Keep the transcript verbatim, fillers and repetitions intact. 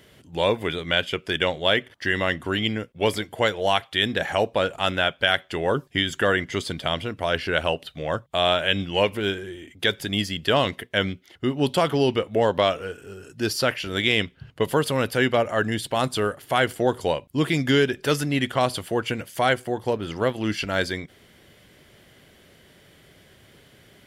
Love was a matchup they don't like. Draymond Green wasn't quite locked in to help on that back door. He was guarding Tristan Thompson, probably should have helped more. Uh, and Love uh, gets an easy dunk. And we'll talk a little bit more about uh, this section of the game. But first, I want to tell you about our new sponsor, five four Club. Looking good, it doesn't need to cost a fortune. five four Club is revolutionizing